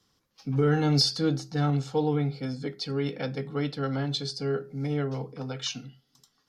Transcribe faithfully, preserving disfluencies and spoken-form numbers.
Burnham stood down following his victory at the Greater Manchester mayoral election.